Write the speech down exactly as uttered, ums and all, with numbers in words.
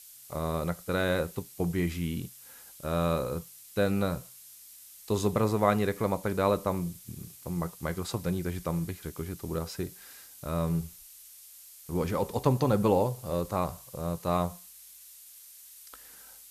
na které to poběží. Ten, to zobrazování reklam a tak dále, tam, tam Microsoft není, takže tam bych řekl, že to bude asi, um, že o, o tom to nebylo, ta, ta